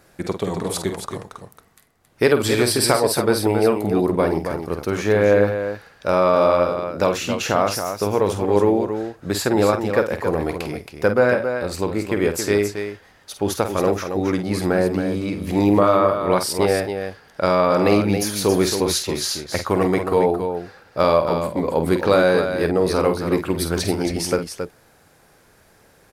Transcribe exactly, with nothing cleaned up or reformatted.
I toto je obrovský pokrok. Je dobře, že jsi sám o sebe zmínil Kubu Urbaníka, protože uh, další část toho rozhovoru by se měla týkat ekonomiky. Tebe z logiky věci spousta fanoušků, lidí z médií vnímá vlastně uh, nejvíc v souvislosti s ekonomikou. Uh, ob, obvykle jednou za rok, kdy klub zveřejní výsledky.